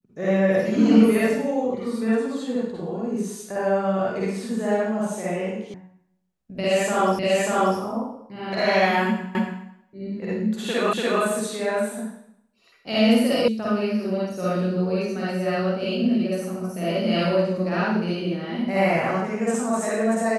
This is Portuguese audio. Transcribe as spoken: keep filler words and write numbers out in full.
É, e no mesmo dos mesmos diretores, hã, eles fizeram uma série que Better Call Better Call Saul? É. Ah. E Uhum. tu chegou chegou a assistir essa? Essa eu talvez um episódio ou dois, mas ela tem ligação com a série, é o advogado dele, né? É, ela tem ligação com a série, mas é